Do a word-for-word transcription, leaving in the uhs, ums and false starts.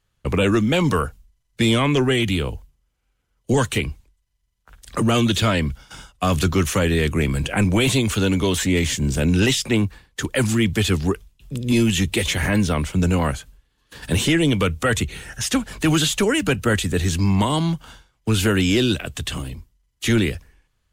But I remember being on the radio, working around the time of the Good Friday Agreement and waiting for the negotiations and listening to every bit of re- news you get your hands on from the north and hearing about Bertie. A sto- there was a story about Bertie that his mom was very ill at the time, Julia.